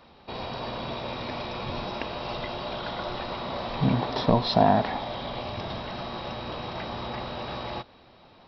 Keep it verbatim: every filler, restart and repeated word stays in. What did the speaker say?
So sad.